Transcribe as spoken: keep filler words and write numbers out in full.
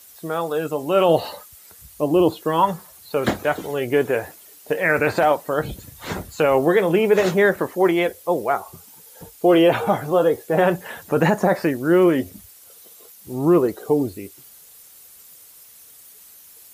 Smell is a little, a little strong, so it's definitely good to, to air this out first. So we're going to leave it in here for forty-eight, oh wow, forty-eight hours, let it expand, but that's actually really, really cozy.